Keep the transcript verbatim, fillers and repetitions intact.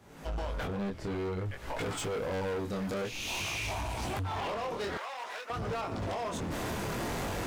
We need to capture all of them back.